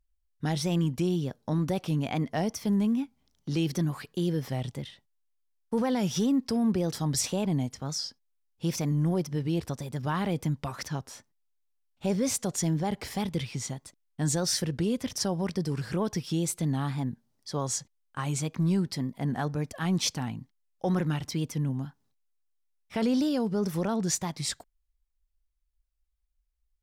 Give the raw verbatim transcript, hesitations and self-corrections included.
Maar zijn ideeën, ontdekkingen en uitvindingen leefden nog eeuwen verder. Hoewel hij geen toonbeeld van bescheidenheid was, heeft hij nooit beweerd dat hij de waarheid in pacht had. Hij wist dat zijn werk verder gezet en zelfs verbeterd zou worden door grote geesten na hem, zoals Isaac Newton en Albert Einstein, om er maar twee te noemen. Galileo wilde vooral de status quo